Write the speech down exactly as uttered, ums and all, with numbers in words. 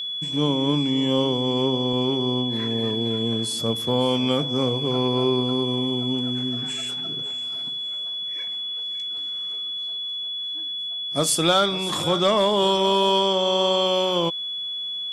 دنیا صفا نداشت. اصلا خدا